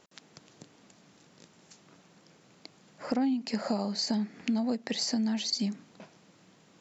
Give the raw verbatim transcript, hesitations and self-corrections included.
хроники хаоса новый персонаж зи